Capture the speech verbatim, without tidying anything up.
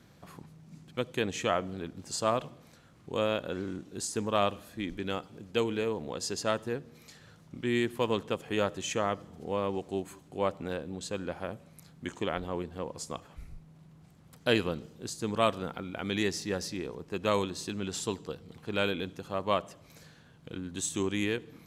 تمكن الشعب من الانتصار والاستمرار في بناء الدولة ومؤسساتها بفضل تضحيات الشعب ووقوف قواتنا المسلحة بكل عناوينها وأصنافها. أيضا استمرارنا على العملية السياسية وتداول السلم للسلطة من خلال الانتخابات الدستورية